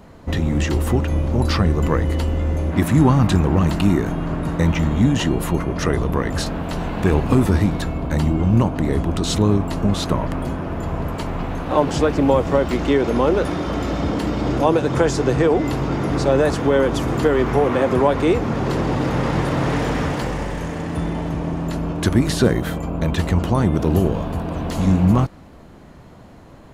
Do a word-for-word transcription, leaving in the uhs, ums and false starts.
to use your foot or trailer brake. If you aren't in the right gear and you use your foot or trailer brakes, they'll overheat and you will not be able to slow or stop. I'm selecting my appropriate gear at the moment. I'm at the crest of the hill, so that's where it's very important to have the right gear. To be safe and to comply with the law, you must